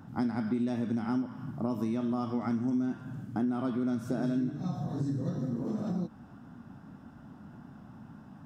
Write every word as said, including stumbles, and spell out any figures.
عن عبد الله بن عمرو رضي الله عنهما أن رجلا سأل